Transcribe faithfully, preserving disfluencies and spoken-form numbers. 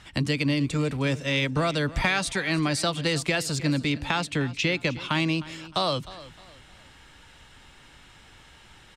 and digging into it with a brother pastor and myself. Today's guest is going to be Pastor Jacob Heine of